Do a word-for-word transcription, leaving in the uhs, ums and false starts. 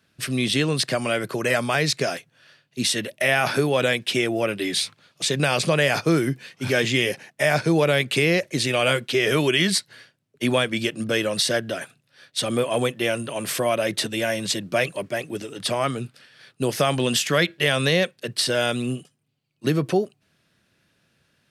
from New Zealand's coming over called Our Maize Gay. He said, Our Who, I don't care what it is. I said, no, it's not Our Who. He goes, yeah, Our Who, I don't care, is in I don't care who it is. He won't be getting beat on Saturday. So I went down on Friday to the A N Z Bank, I banked with at the time, and Northumberland Street down there at um, Liverpool.